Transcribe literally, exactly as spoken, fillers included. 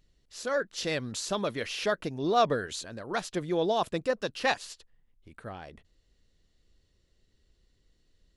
"Search him, some of you shirking lubbers, and the rest of you aloft, and get the chest," he cried.